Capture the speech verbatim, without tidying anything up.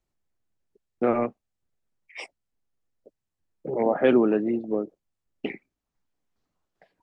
اه، هو حلو لذيذ برضه.